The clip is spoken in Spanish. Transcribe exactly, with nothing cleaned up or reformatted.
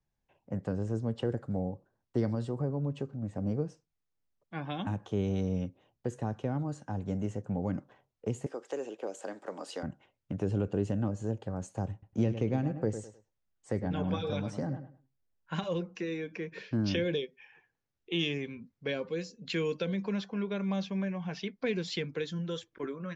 Entonces es muy chévere como, digamos, yo juego mucho con mis amigos Ajá. a que, pues cada que vamos, alguien dice como, bueno, este cóctel es el que va a estar en promoción. Entonces el otro dice, no, ese es el que va a estar. Y el que gane, pues se gana No una paga. promoción. Ah, ok, ok. Mm, Chévere. Y vea, pues yo también conozco un lugar más o menos así, pero siempre es un dos por uno.